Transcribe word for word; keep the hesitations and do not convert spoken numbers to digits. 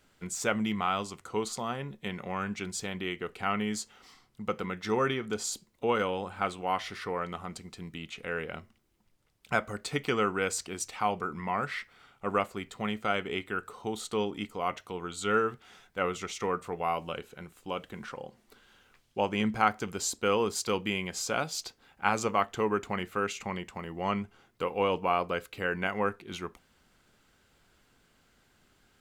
seventy miles of coastline in Orange and San Diego counties, but the majority of this oil has washed ashore in the Huntington Beach area. At particular risk is Talbert Marsh, a roughly twenty-five acre coastal ecological reserve that was restored for wildlife and flood control. While the impact of the spill is still being assessed, as of October twenty-first, twenty twenty-one, the Oiled Wildlife Care Network is reporting